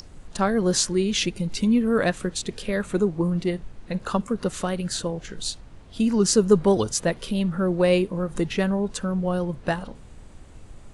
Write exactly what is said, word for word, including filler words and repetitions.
Tirelessly, she continued her efforts to care for the wounded and comfort the fighting soldiers, heedless of the bullets that came her way or of the general turmoil of battle.